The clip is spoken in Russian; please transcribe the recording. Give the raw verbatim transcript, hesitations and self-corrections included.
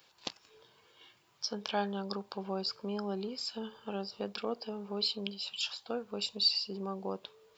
центральная группа войск мила лиса разведрота восемьдесят шестой восемьдесят седьмой год